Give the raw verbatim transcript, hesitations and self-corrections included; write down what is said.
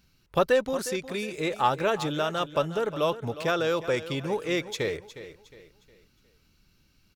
ફતેહપુર સિકરી એ આગ્રા જિલ્લાના પંદર બ્લોક મુખ્યાલયો પૈકીનું એક છે.